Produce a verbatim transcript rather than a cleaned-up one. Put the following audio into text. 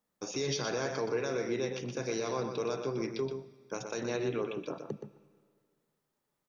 Hazien sareak aurrera begira ekintza gehiago antolatu ditu gaztainari lotuta.